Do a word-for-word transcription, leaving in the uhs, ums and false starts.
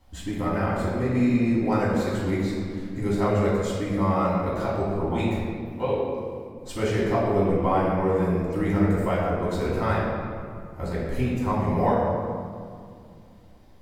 speak on now? I said, maybe one every six weeks. He goes, how would you like to speak on a couple per week? Whoa. Especially a couple that would buy more than three hundred to five hundred books at a time. I was like, Pete, tell me more.